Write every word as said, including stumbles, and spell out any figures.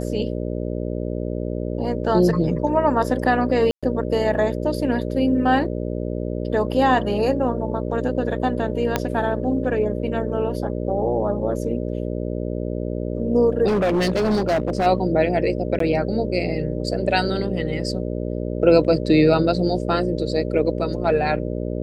taxi. Entonces, es Ujú. como lo más cercano que he visto, porque de resto, si no estoy mal, creo que Adele o no me acuerdo que otra cantante iba a sacar álbum, pero y al final no lo sacó o algo así. No recuerdo. Igualmente como que ha pasado con varios artistas, pero ya como que no centrándonos en eso, porque pues tú y yo ambas somos fans, entonces creo que podemos hablar